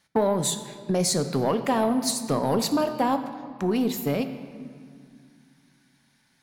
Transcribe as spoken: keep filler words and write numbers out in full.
Πώς? Μέσω του All Counts στο All Smart App που ήρθε